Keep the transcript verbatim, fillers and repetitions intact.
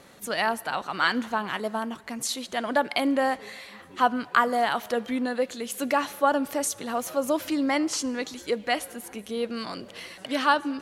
Zuerst auch am Anfang, alle waren noch ganz schüchtern und am Ende haben alle auf der Bühne wirklich, sogar vor dem Festspielhaus, vor so vielen Menschen wirklich ihr Bestes gegeben. Und wir haben